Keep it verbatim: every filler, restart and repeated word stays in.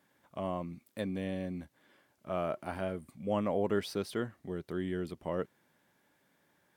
Um, and then uh, I have one older sister. We're three years apart.